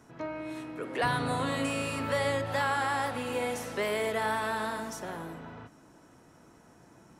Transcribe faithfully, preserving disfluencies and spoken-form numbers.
Proclamo libertad y esperanza.